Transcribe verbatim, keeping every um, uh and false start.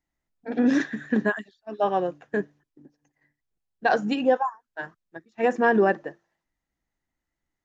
لأ إن شاء الله غلط. لأ أصل دي إجابة عامة، ما فيش حاجة اسمها الوردة.